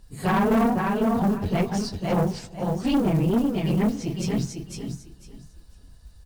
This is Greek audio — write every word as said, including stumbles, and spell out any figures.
Gala Gala Complex of Greenery Inner City.